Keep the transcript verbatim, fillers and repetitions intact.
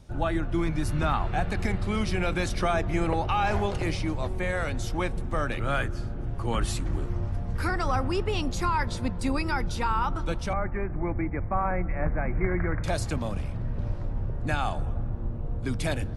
Why you're doing this now? At the conclusion of this tribunal, I will issue a fair and swift verdict. Right. Of course you will. Colonel, are we being charged with doing our job? The charges will be defined as I hear your testimony. Now, Lieutenant.